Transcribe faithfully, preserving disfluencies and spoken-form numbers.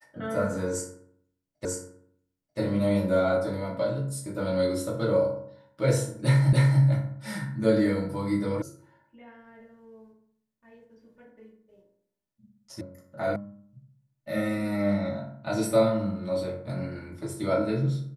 Entonces, pues, terminé viendo a Twenty One Pilots, que también me gusta, pero pues dolió un poquito. Claro. Ay, eso es súper triste. Sí. Ah, eh, ¿has estado en, no sé, en un festival de esos?